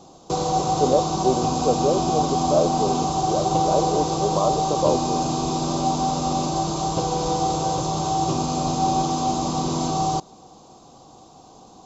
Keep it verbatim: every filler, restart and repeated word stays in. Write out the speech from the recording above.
Zunächst wegen dieser seltenen Gestaltung ist sie ein Kleinod romanischer Baukunst.